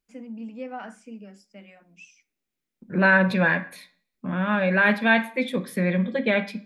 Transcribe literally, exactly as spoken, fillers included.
Seni bilge ve asil gösteriyormuş. Lacivert. Aa, laciverti de çok severim. Bu da gerçek